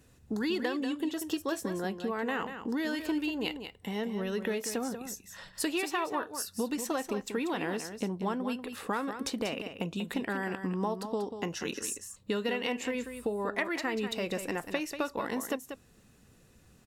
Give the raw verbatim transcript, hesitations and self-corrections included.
read them, you can just keep listening like you are now. Really convenient and really great stories. So here's how it works. We'll be selecting three winners in one week from today, and you can earn multiple entries. You'll get an entry for every time you tag us in a Facebook or Insta